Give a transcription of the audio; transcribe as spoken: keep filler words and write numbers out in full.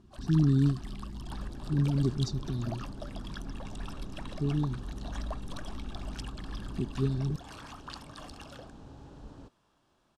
พรุ่งนี้เป็นวันหยุดราชการเพื่อหยุดยาว